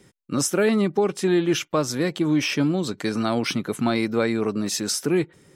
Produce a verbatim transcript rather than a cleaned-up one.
Настроение портили лишь позвякивающая музыка из наушников моей двоюродной сестры